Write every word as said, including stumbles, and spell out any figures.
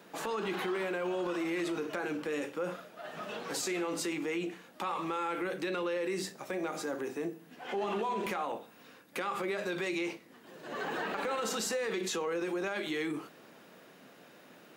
I followed your career now over the years with a pen and paper. I've seen on T V, Pat and Margaret, Dinner Ladies, I think that's everything. Oh, and one, Cal, can't forget the biggie. I can honestly say, Victoria, that without you,